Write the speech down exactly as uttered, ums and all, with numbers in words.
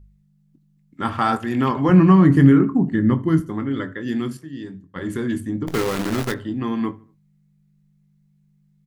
Ajá, sí, no, bueno, no, en general como que no puedes tomar en la calle, no sé si en tu país es distinto, pero al menos aquí no, no.